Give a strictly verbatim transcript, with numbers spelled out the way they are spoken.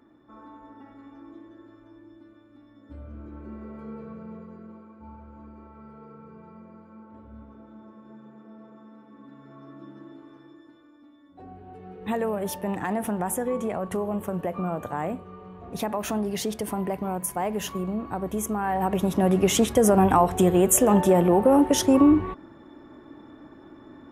Hallo, ich bin Anne von Wassery, die Autorin von Black Mirror drei. Ich habe auch schon die Geschichte von Black Mirror zwei geschrieben, aber diesmal habe ich nicht nur die Geschichte, sondern auch die Rätsel und Dialoge geschrieben.